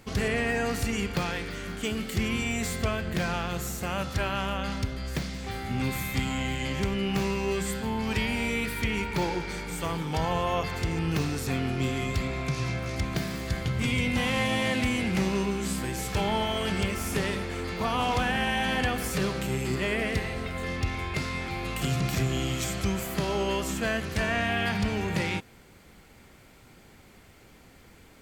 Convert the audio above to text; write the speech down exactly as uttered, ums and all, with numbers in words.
Deus e Pai, que em Cristo a graça traz, no Filho nos purificou, sua morte nos remiu, e nele nos fez conhecer qual era o seu querer, que Cristo fosse o eterno